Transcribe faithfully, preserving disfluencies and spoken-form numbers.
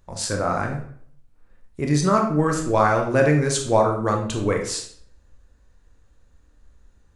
said I. "It is not worth while letting this water run to waste."